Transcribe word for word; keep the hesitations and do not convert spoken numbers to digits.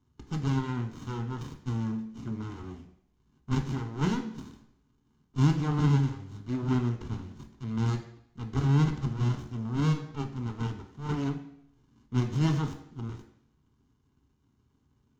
together in service to humanity. With your words, lead your living, be willing to, and may the door of lasting will open the way before you. May Jesus,